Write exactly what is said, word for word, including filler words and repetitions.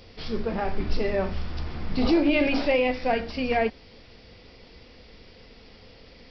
Super happy tail. Did you hear me say S I T I?